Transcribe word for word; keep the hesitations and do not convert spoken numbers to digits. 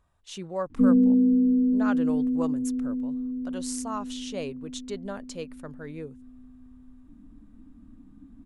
She wore purple, not an old woman's purple, but a soft shade which did not take from her youth.